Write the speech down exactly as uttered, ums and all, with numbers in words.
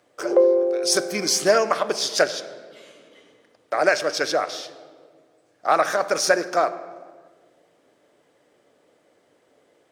ستين سنة وما حبتش تشجع. علاش ما تشجعش؟ على خاطر سرقات.